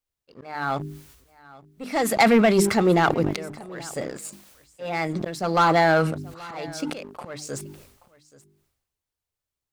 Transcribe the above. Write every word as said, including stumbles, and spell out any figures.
now because everybody's coming out with their courses, and there's a lot of high ticket courses